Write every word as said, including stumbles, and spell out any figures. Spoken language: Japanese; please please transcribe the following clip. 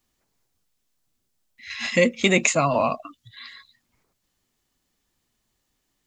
え、秀樹さんは？